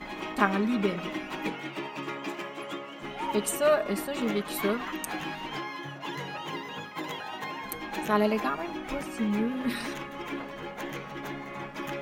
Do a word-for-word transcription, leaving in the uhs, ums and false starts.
par libérer. Fait que ça, ça j'ai vécu ça. Ça allait quand même pas si mieux.